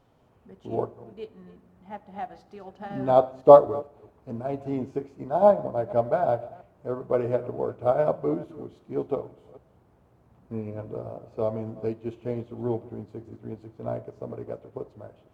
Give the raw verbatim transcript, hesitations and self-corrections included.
But you what, didn't have to have a steel toe? Not to start with. In nineteen sixty-nine, when I come back, everybody had to wear tie-up boots with steel toes. And uh, so, I mean, they just changed the rule between sixty-three and sixty-nine because somebody got their foot smashed.